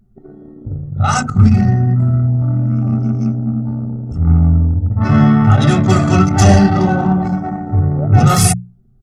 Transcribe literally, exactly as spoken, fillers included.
Acqui, taglio col coltello una